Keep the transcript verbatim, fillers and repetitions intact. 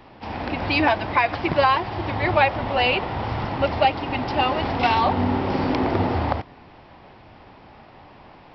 You can see you have the privacy glass with the rear wiper blade. Looks like you can tow as well.